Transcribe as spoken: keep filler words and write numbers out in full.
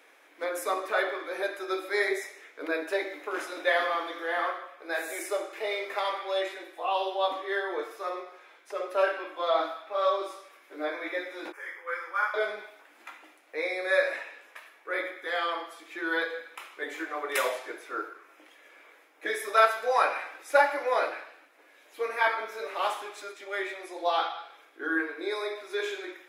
then some type of a hit to the face, and then take the person down on the ground, and then do some pain compilation follow-up here with some some type of uh, pose, and then we get to take away the weapon, aim it, break it down, secure it, make sure nobody else gets hurt. Okay, so that's one. Second one, this one happens in hostage situations a lot. You're in a kneeling position